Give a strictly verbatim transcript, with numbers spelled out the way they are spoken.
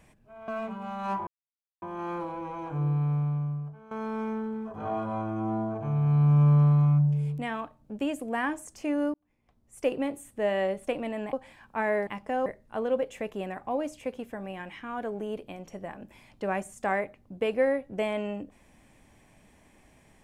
Now, these last two statements, the statement and the are echo, are a little bit tricky, and they're always tricky for me on how to lead into them. Do I start bigger than